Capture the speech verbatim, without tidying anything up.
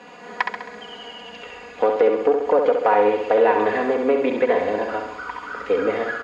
พอเต็มปุ๊บก็จะไปไปหลังนะฮะไม่ไม่บินไปไหนแล้วนะครับเห็นไหมฮะ